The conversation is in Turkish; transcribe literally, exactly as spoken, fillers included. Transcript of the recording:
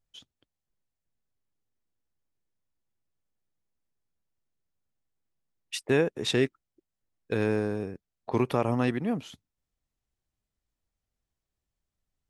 İşte şey e, kuru tarhanayı biliyor musun?